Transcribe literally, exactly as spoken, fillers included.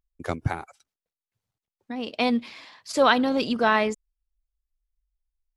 income path. Right. And so I know that you guys